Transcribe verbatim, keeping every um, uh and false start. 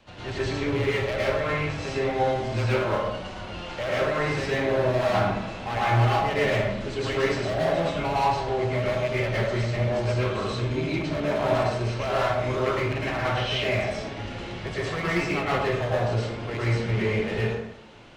This is to hit every single zero. Every single one. I'm not kidding. This race is almost impossible if you don't hit every single zipper. So you need to memorize this track in order to have a chance. It's crazy how difficult this race can be.